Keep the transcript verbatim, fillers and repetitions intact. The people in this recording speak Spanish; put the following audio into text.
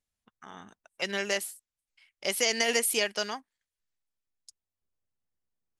Ah, en el des es en el desierto, ¿no?